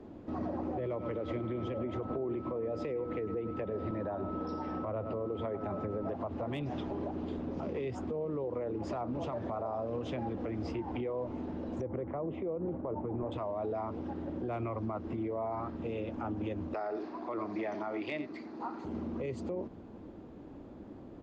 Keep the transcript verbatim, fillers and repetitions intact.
de la operación de un servicio público de aseo que es de interés general para todos los habitantes del departamento. Esto lo realizamos amparados en el principio de precaución, el cual pues nos avala la normativa eh, ambiental colombiana vigente. Esto